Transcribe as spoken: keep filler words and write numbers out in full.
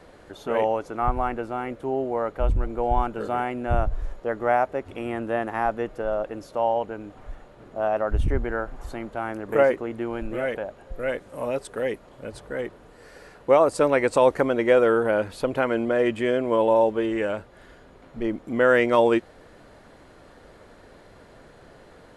So right. It's an online design tool where a customer can go on, design uh, their graphic, and then have it uh, installed and uh, at our distributor at the same time. They're basically right. doing the right. upfit. Right. Oh, that's great. That's great. Well, it sounds like it's all coming together. Uh, sometime in May, June, we'll all be uh, be marrying all the